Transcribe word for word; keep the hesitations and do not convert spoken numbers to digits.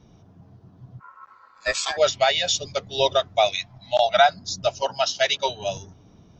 Les seues baies són de color groc pàl·lid, molt grans, de forma esfèrica oval.